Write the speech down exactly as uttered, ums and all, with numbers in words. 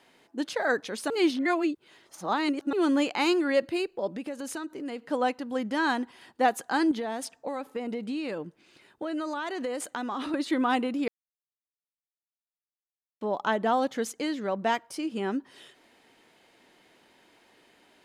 the church or something is really genuinely angry at people because of something they've collectively done that's unjust or offended you. Well, in the light of this, I'm always reminded here idolatrous Israel back to him